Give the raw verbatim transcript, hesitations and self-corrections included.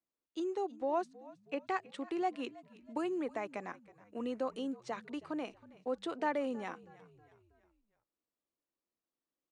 ᱤᱧ ᱫᱚ ᱵᱚᱥ ᱮᱴᱟᱜ ᱪᱷᱩᱴᱤ ᱞᱟᱹᱜᱤᱫ ᱵᱟᱹᱧ ᱢᱮᱛᱟᱭ ᱠᱟᱱᱟ ᱾ ᱩᱱᱤ ᱫᱚ ᱤᱧ ᱪᱟᱹᱠᱨᱤ ᱠᱷᱚᱱᱮ ᱚᱪᱚᱜ ᱫᱟᱲᱮᱭᱟᱹᱧᱟ ᱾